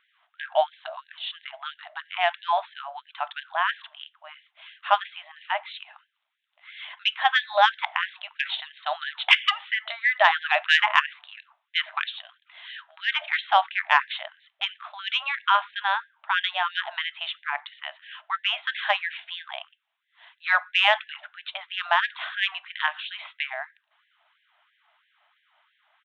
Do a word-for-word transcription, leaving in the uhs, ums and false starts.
also, I shouldn't say a little bit, but and also what we talked about last week with how the season affects you. Because I love to ask you questions so much, and center your dialogue, I'm going to ask you this question. What if your self-care actions, including your asana, pranayama, and meditation practices, were based on how you're feeling? Your bandwidth, which is the amount of time you can actually spare.